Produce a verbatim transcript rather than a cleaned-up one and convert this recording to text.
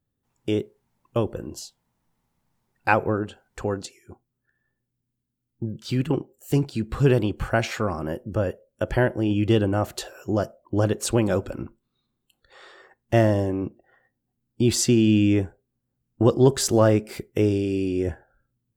it opens outward towards you. You don't think you put any pressure on it, but apparently you did enough to let let it swing open. And you see what looks like a